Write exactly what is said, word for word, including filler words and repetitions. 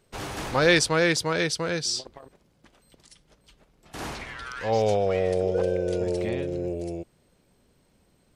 My ace, my ace, my ace, my ace. Oh. Again.